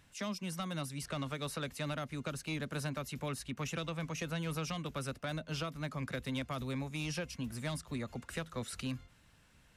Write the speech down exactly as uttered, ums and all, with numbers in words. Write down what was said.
Wciąż nie znamy nazwiska nowego selekcjonera piłkarskiej reprezentacji Polski. Po środowym posiedzeniu zarządu P Z P N żadne konkrety nie padły, mówi rzecznik związku Jakub Kwiatkowski.